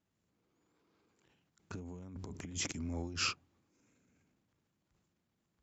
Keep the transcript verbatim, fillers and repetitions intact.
квн по кличке малыш